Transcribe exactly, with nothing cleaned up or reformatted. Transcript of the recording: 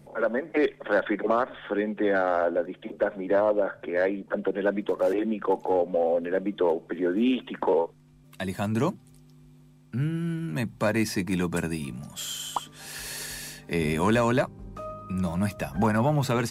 Claramente reafirmar frente a las distintas miradas que hay tanto en el ámbito académico como en el ámbito periodístico. Alejandro, mm, me parece que lo perdimos. Eh, hola, hola. No, no está. Bueno, vamos a ver si